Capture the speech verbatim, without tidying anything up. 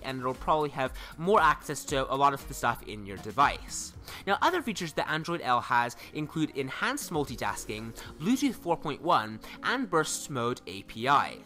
and it'll probably have more access to a lot of the stuff in your device. Now, other features that Android L has include enhanced multitasking, Bluetooth four point one, and burst mode A P I.